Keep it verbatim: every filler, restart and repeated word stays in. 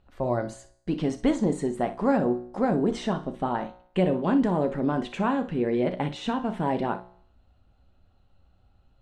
forms. Because businesses that grow, grow with Shopify. Get a one dollar per month trial period at Shopify dot com.